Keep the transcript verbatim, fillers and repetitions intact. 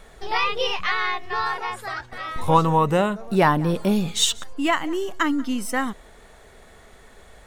رنگ انار سفر. خانواده یعنی عشق، یعنی انگیزه.